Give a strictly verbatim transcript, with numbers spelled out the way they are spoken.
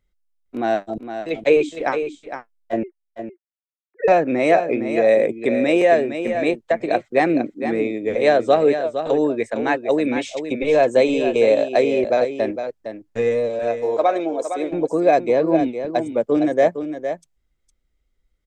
ما ما فيش اي شيء عن ان هي الكميه الكميه بتاعت الافلام اللي هي ظهرت او اللي سمعت قوي مش كبيره زي اي بلد تاني. طبعا الممثلين بكل اجيالهم اثبتوا لنا ده